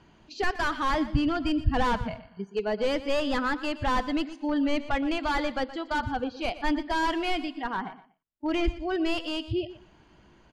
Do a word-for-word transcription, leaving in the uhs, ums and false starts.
शिक्षा का हाल दिनों दिन खराब है, जिसकी वजह से यहाँ के प्राथमिक स्कूल में पढ़ने वाले बच्चों का भविष्य अंधकार में दिख रहा है। पूरे स्कूल में एक ही